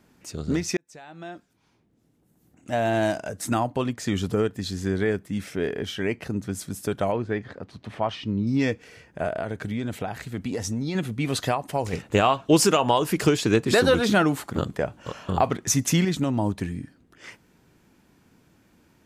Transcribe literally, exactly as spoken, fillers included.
Also. Wir sind zusammen äh, zu Napoli gewesen, und schon dort ist es relativ äh, erschreckend, was, was dort alles eigentlich, also du fährst nie äh, an einer grünen Fläche vorbei, also nie vorbei, wo es keinen Abfall hat. Ja, ausser der Amalfiküste, dort ist es ja, dort ist noch aufgeräumt, ja. Ja. Aber sein Ziel ist noch mal drei.